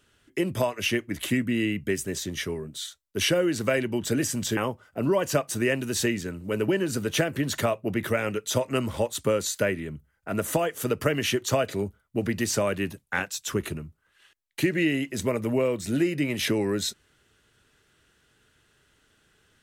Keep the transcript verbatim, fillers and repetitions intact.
in partnership with Q B E Business Insurance. The show is available to listen to now and right up to the end of the season, when the winners of the Champions Cup will be crowned at Tottenham Hotspur Stadium and the fight for the Premiership title will be decided at Twickenham. Q B E is one of the world's leading insurers